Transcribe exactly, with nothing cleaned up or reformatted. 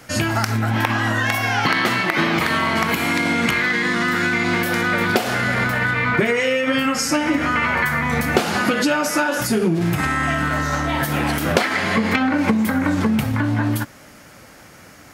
Baby, I'll sing for just us two.